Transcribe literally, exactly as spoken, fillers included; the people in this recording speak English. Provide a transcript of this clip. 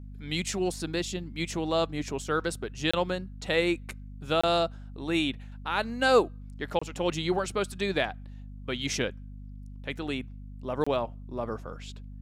mutual submission, mutual love, mutual service. But gentlemen, take the lead. I know your culture told you you weren't supposed to do that, but you should. Take the lead. Love her well. Love her first.